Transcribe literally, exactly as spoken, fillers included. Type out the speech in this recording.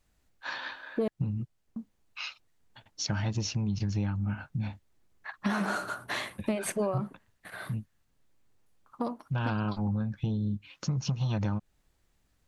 对。嗯，小孩子心里就这样啊。嗯没错。嗯，好，那那我们可以今今天也聊。